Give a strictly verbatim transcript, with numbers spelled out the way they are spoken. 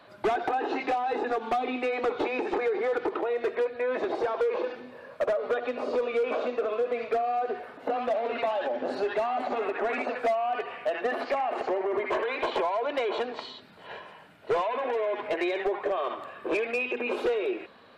God bless you guys in the mighty name of Jesus. We are here to proclaim the good news of salvation, about reconciliation to the living God from the Holy Bible. This is the gospel of the grace of God, and this gospel will be preached to all the nations, to all the world, and the end will come. You need to be saved.